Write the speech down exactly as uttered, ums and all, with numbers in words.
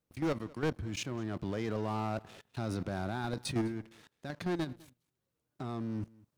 If you have a grip who's showing up late a lot, has a bad attitude, that kind of um,